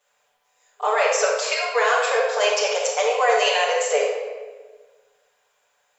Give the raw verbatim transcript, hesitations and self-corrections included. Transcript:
All right, so two round-trip plane tickets anywhere in the United States.